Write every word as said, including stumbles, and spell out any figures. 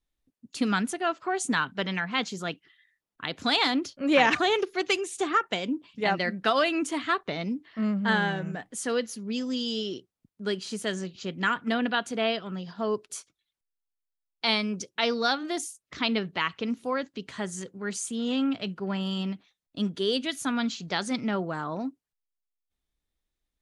two months ago? Of course not. But in her head, she's like, I planned, yeah, I planned for things to happen yep. and they're going to happen. Mm-hmm. Um, so it's really like, she says like, she had not known about today, only hoped. And I love this kind of back and forth because we're seeing Egwene engage with someone she doesn't know well,